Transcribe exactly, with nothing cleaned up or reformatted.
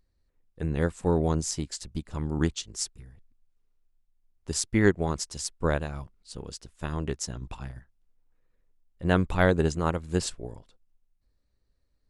and therefore one seeks to become rich in spirit. The spirit wants to spread out so as to found its empire, an empire that is not of this world.